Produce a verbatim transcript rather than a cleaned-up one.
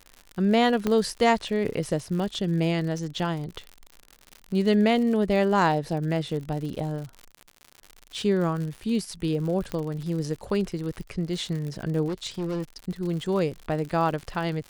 A man of low stature is as much a man as a giant. Neither men nor their lives are measured by the ell. Chiron refused to be immortal when he was acquainted with the conditions under which he was to enjoy it by the god of time